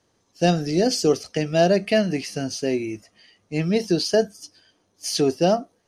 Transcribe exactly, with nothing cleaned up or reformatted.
Tamedyazt ur teqqim ara kan deg tensayit imi tusa-d tsuta.